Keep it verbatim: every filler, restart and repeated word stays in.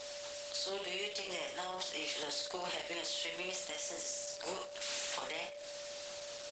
So do you think that now if the school having a swimming lesson is good for that?